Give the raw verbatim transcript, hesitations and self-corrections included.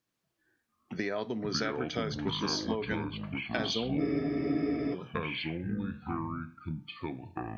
The album was advertised with the slogan, "As only, as only Harry can tell it."